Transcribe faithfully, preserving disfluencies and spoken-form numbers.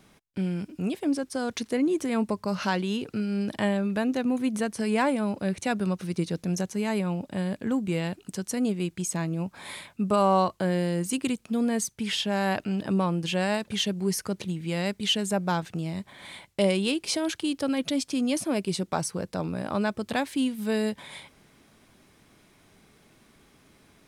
Nie wiem, za co czytelnicy ją pokochali. Będę mówić, za co ja ją, chciałabym opowiedzieć o tym, za co ja ją lubię, co cenię w jej pisaniu, bo Sigrid Nunez pisze mądrze, pisze błyskotliwie, pisze zabawnie. Jej książki to najczęściej nie są jakieś opasłe tomy. Ona potrafi w